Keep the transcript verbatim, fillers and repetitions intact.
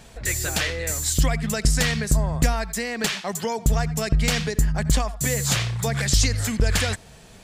Strike you like Samus, uh. god damn it. I rogue like like Gambit, a tough bitch, like a shih tzu that does